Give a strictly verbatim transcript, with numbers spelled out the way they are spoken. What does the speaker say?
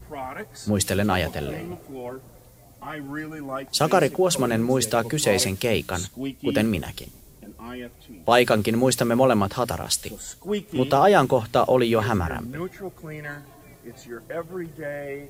muistelen ajatelleen. Sakari Kuosmanen muistaa kyseisen keikan, kuten minäkin. Paikankin muistamme molemmat hatarasti, mutta ajankohta oli jo hämärämpi.